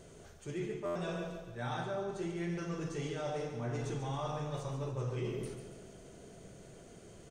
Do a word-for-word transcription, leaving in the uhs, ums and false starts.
ചുരുക്കി പറഞ്ഞാൽ രാജാവ് ചെയ്യേണ്ടുന്നത് ചെയ്യാതെ മടിച്ചു മാറുന്ന സന്ദർഭത്തിൽ